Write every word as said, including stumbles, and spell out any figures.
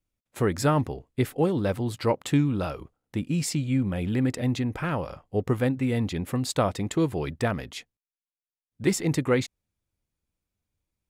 For example, if oil levels drop too low, the E C U may limit engine power or prevent the engine from starting to avoid damage. This integration